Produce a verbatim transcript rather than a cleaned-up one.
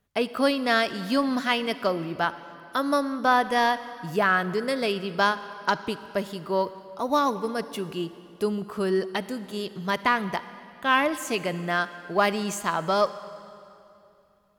ꯑꯩꯈꯣꯏꯅ ꯌꯨꯝ ꯍꯥꯏꯅ ꯀꯧꯔꯤꯕ ꯑꯃꯝꯕꯗ ꯌꯥꯟꯗꯨꯅ ꯂꯩꯔꯤꯕ ꯑꯄꯤꯛꯄ ꯍꯤꯒꯣꯛ ꯑꯋꯥꯎꯕ ꯃꯆꯨꯒꯤ ꯇꯨꯝꯈꯨꯜ ꯑꯗꯨꯒꯤ ꯃꯇꯥꯡꯗ ꯀꯥꯔꯜ ꯁꯦꯒꯟꯅ ꯋꯥꯔꯤ ꯁꯥꯕ